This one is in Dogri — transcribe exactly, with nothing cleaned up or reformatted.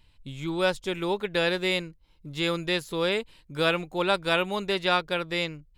यूऐस्स च लोक डरे दे न जे उं'दे सोहे गर्म कोला गर्म होंदे जा करदे न।